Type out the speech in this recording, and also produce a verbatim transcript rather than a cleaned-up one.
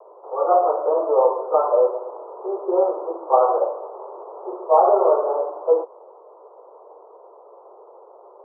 one of my friends who was started, he came with his father. His father was an